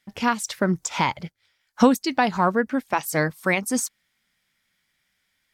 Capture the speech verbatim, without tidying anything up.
podcast from TED, hosted by Harvard professor Frances